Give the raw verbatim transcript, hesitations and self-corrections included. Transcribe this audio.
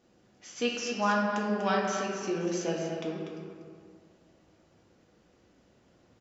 six one two one six zero seven two.